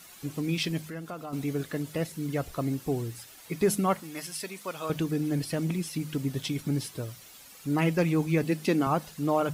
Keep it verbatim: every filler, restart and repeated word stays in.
information if Priyanka Gandhi will contest in the upcoming polls. It is not necessary for her to win an assembly seat to be the chief minister. Neither Yogi Adityanath nor